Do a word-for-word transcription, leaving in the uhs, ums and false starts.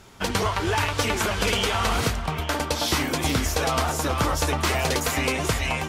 Rock like kings of Leon, shooting stars across the galaxy.